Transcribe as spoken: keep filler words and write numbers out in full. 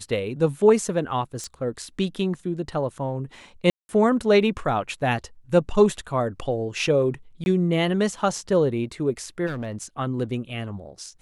Tuesday, the voice of an office clerk speaking through the telephone informed Lady Crouch that the postcard poll showed unanimous hostility to experiments on living animals.